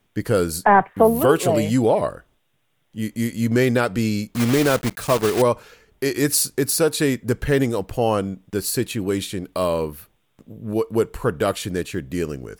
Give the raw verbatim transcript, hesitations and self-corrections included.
because Absolutely. virtually you are. You, you you may not be you may not be covered. Well, it, it's it's such a depending upon the situation of what what production that you're dealing with.